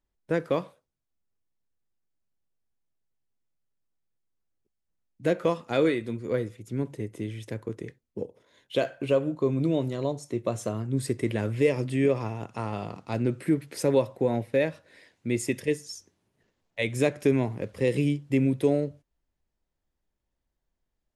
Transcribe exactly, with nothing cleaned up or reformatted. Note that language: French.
D'accord. D'accord. Ah oui, donc ouais, effectivement, t'es, t'es juste à côté. Bon, J'a- j'avoue, comme nous en Irlande, c'était pas ça, hein. Nous, c'était de la verdure à, à, à ne plus savoir quoi en faire. Mais c'est très... Exactement. La prairie, des moutons.